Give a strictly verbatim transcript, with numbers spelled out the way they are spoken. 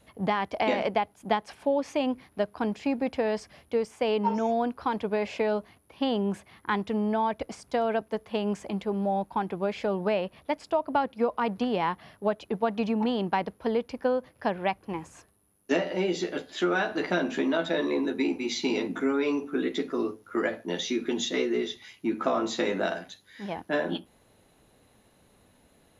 that uh, yeah. that's, that's forcing the contributors to say non-controversial things and to not stir up the things into a more controversial way. Let's talk about your idea. What, what did you mean by the political correctness? There is, uh, throughout the country, not only in the B B C, a growing political correctness. You can say this, you can't say that. Yeah. Um,